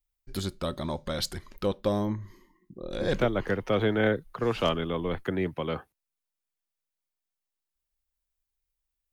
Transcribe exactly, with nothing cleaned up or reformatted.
sitten aika nopeasti. Tota, ei tällä kertaa siinä ei Cruzanilla ollut ehkä niin paljon